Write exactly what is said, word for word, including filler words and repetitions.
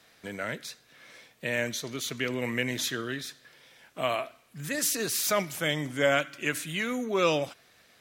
nights. And so this will be a little mini-series. Uh, this is something that if you will